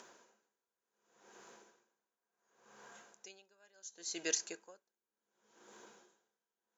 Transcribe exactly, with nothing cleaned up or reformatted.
ты не говорил что сибирский кот